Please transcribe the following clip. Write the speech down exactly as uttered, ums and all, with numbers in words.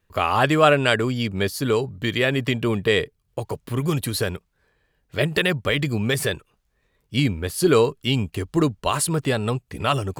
ఒక ఆదివారం నాడు ఈ మెస్సులో బిర్యానీ తింటూ ఉంటే ఒక పురుగును చూశాను. వెంటనే బయటికి ఉమ్మేశాను. ఈ మెస్సులో ఇంకెప్పుడూ బాస్మతి అన్నం తినాలనుకోను.